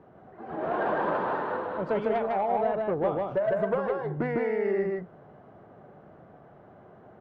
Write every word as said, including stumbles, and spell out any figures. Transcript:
So, so you, you have all that for what? That's right, big